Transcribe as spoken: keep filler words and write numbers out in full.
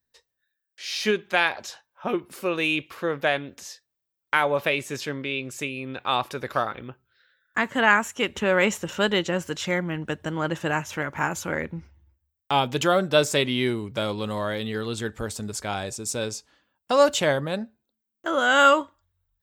should that hopefully prevent our faces from being seen after the crime? I could ask it to erase the footage as the chairman, but then what if it asks for a password? Uh, the drone does say to you, though, Lenora, in your lizard person disguise, it says, "Hello, chairman." Hello.